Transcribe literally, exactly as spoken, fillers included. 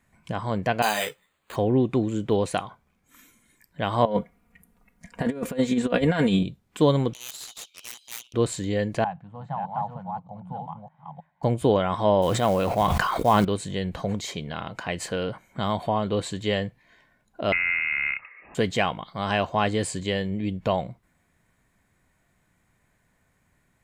然后你大概投入度是多少，然后他就会分析说，哎，那你做那么多时间在，比如说像我大部分的工作嘛，工作，然后像我也花花很多时间通勤啊，开车，然后花很多时间呃睡觉嘛，然后还有花一些时间运动。